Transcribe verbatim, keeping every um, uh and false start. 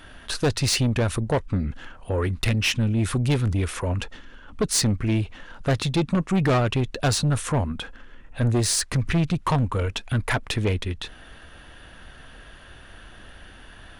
that he seemed to have forgotten or intentionally forgiven the affront, but simply that he did not regard it as an affront, and this completely conquered and captivated.